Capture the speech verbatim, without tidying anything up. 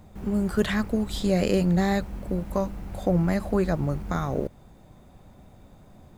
มึงคือถ้ากูเคลียร์เองได้กูก็คงไม่คุยกับมึงเปล่า